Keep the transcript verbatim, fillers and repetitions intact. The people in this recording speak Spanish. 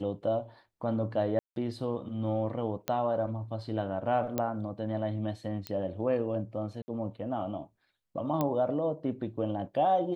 pelota cuando caía al piso no rebotaba, era más fácil agarrarla, no tenía la misma esencia del juego, entonces como que no, no, vamos a jugarlo típico en la calle,